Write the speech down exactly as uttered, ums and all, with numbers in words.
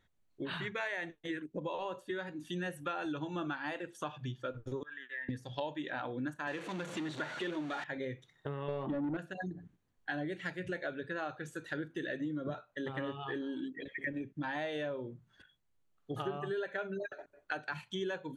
وفي بقى يعني طبقات، في واحد في ناس بقى اللي هم معارف صاحبي، فدول يعني صحابي او ناس عارفهم بس مش بحكي لهم بقى حاجات. اه. يعني مثلا انا جيت حكيت لك قبل كده على قصة حبيبتي القديمة بقى اللي كانت اه. اللي كانت معايا و... وفضلت اه. ليلة كاملة احكي لك،